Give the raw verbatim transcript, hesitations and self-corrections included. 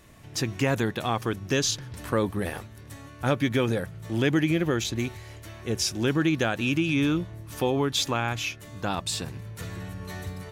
together to offer this program. I hope you go there. Liberty University. It's liberty.edu forward slash Dobson.